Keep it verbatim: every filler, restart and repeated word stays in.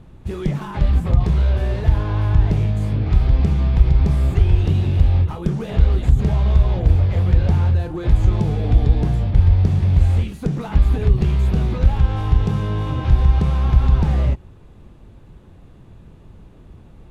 Do we hide it from the light? See how we readily swallow every lie that we're told. Seems the blood still leads the blind.